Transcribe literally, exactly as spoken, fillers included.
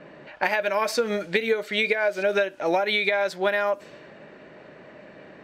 I have an awesome video for you guys. I know that a lot of you guys went out